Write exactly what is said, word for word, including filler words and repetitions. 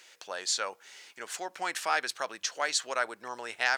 play. So, you know, four point five is probably twice what I would normally have